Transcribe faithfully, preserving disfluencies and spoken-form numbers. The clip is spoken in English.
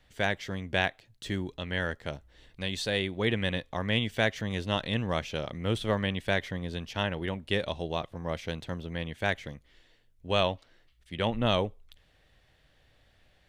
manufacturing back to America. Now you say, wait a minute, our manufacturing is not in Russia. Most of our manufacturing is in China. We don't get a whole lot from Russia in terms of manufacturing. Well, if you don't know,